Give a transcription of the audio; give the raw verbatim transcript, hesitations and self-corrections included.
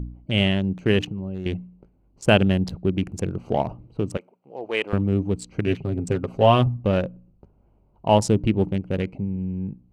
and traditionally sediment would be considered a flaw. So it's like a way to remove what's traditionally considered a flaw, but also people think that it can